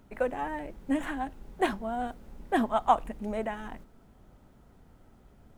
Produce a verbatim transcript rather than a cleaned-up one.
ก็ได้นะคะแต่ว่าแต่ว่าออกจากนี้ไม่ได้